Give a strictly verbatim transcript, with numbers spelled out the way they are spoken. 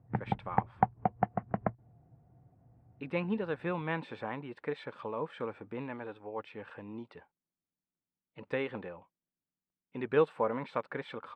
vers twaalf. Ik denk niet dat er veel mensen zijn die het christelijk geloof zullen verbinden met het woordje genieten. Integendeel. In de beeldvorming staat christelijk